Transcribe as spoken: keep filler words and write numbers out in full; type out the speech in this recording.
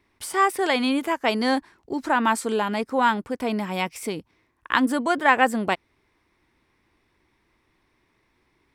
फिसा सोलायनायनि थाखायनो उफ्रा मासुल लानायखौ आं फोथायनो हायाखिसै। आं जोबोद रागा जोंबाय!